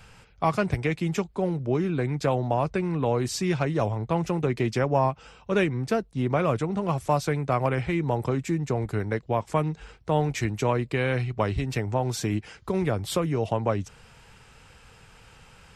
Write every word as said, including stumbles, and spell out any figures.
阿根廷嘅建築工會領袖馬丁內斯喺遊行當中對記者話：我哋唔質疑米萊總統嘅合法性，但我哋希望佢尊重權力劃分。當存在嘅違憲情況時，工人需要捍衛。